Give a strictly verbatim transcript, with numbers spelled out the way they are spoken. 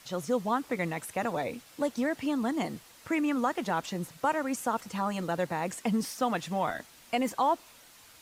you'll want for your next getaway, like European linen, premium luggage options, buttery soft Italian leather bags, and so much more. And is all